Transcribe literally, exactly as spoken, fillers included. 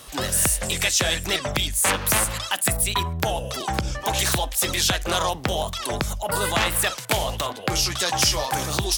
І качають не біцепс, а циці і попу, поки хлопці біжать на роботу, обливаються потом, пишуть отчоти, глушать